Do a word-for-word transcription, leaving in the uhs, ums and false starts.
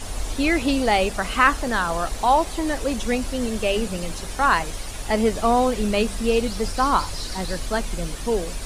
Here he lay for half an hour, alternately drinking and gazing in surprise at his own emaciated visage as reflected in the pool.